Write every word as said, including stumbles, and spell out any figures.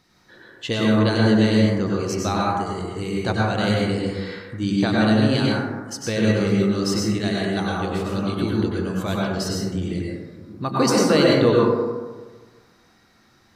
C'è un grande vento che sbatte e da parete di camera mia, spero che non lo sentirai nell'audio, farò di tutto per non farlo sentire. Ma questo vento